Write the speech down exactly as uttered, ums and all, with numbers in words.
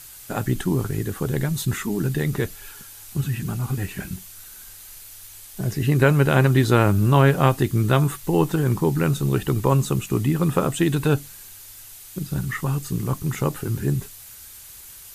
Abiturrede vor der ganzen Schule denke, muss ich immer noch lächeln. Als ich ihn dann mit einem dieser neuartigen Dampfboote in Koblenz in Richtung Bonn zum Studieren verabschiedete, mit seinem schwarzen Lockenschopf im Wind,